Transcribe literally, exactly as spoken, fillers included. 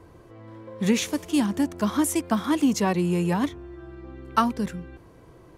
रिश्वत की आदत कहाँ से कहाँ ले जा रही है यार। आओ तरुण।